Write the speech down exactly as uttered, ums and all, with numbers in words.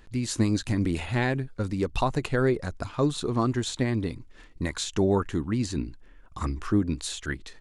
These things can be had of the apothecary at the House of Understanding, next door to Reason, on Prudence Street.